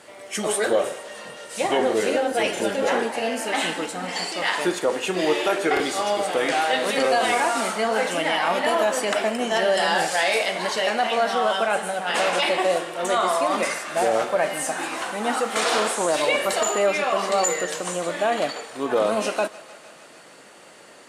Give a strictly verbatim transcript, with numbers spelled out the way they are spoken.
чувства. Oh, really? добрые. Я Светочка, а почему вот та тирамисочка стоит? Вот это обратно сделала Джонни, а вот это все остальные сделали мы. Значит, она положила аккуратно вот это Ladies Fingers, да, аккуратненько. И у меня все получилось левел. Поскольку я уже поливала то, что мне вот дали, ну, да. Мы уже как